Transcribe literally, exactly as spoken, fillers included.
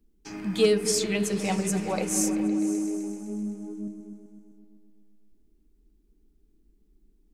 give students and families a voice.